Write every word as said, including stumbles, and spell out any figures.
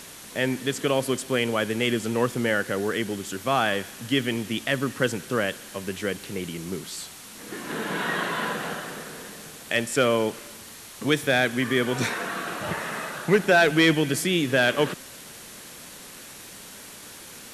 And this could also explain why the natives of North America were able to survive, given the ever-present threat of the dread Canadian moose. And so, with that, we'd be able to, with that, we're able to see that, okay,